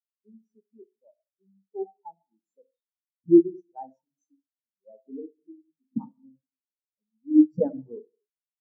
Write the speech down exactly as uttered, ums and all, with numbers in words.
Institute for Infocom Research, U S licensing and regulatory department, and Yew Jiang Road.